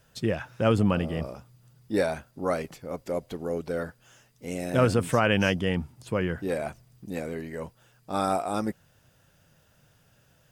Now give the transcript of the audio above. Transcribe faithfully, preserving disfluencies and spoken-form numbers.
Yeah, that was a money game. Uh, yeah, right, up the, up the road there. And that was a Friday night game. That's why you're. Yeah, yeah. There you go. Uh, I'm.